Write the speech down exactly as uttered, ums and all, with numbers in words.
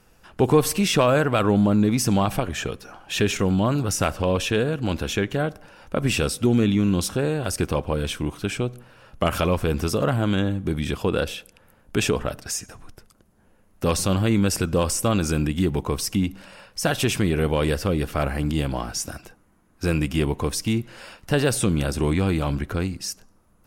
بوکوفسکی شاعر و رمان نویس موفقی شد. شش رمان و صدها شعر منتشر کرد و بیش از دو میلیون نسخه از کتابهایش فروخته شد. برخلاف انتظار همه، به ویژه خودش، به شهرت رسیده بود. داستانهایی مثل داستان زندگی بوکوفسکی سرچشمه روایت‌های فرهنگی ما هستند. زندگی بوکوفسکی تجسمی از رویای آمریکایی است.